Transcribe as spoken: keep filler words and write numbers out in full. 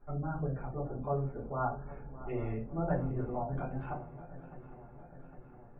มากเลยครับแล้วผมก็รู้สึกว่าเออเมื่อไหร่ดีๆจะลองด้วยกันนะครับ